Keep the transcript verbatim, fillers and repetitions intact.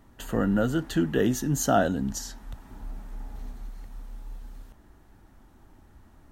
for another two days in silence.